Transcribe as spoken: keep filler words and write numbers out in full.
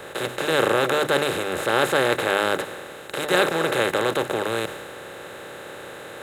कितले रगत आनी हिंसा आसा ह्या खेळांत. कित्याक म्हूण खेळटलो तो कोणूय.